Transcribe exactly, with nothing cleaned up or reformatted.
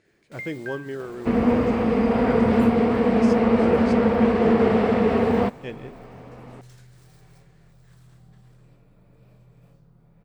I think one mirror room. And it,